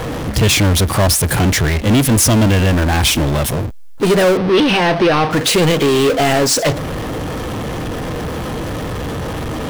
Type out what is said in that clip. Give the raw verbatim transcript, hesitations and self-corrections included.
practitioners across the country, and even some at an international level? You know, we have the opportunity as a